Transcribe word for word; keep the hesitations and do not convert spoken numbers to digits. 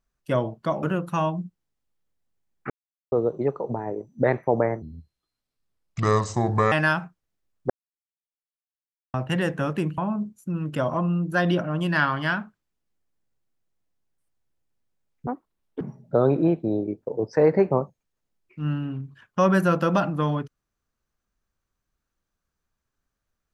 Kiểu cậu có được không? Tôi gợi ý cho cậu bài Band for Band. Dance for Band. Band nào? Ờ, thế để tớ tìm có kiểu âm giai điệu nó như nào nhá. Tớ nghĩ thì cậu sẽ thích thôi. Ừ. Thôi bây giờ tớ bận rồi.